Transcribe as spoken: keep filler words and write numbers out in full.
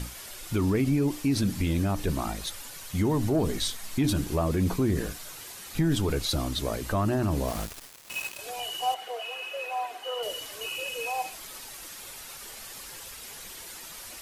The radio isn't being optimized. Your voice isn't loud and clear. Here's what it sounds like on analog.